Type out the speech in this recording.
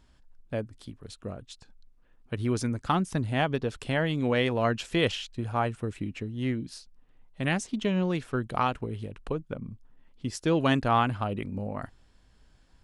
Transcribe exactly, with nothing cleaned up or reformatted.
that the keepers grudged. But he was in the constant habit of carrying away large fish to hide for future use, and as he generally forgot where he had put them, he still went on hiding more.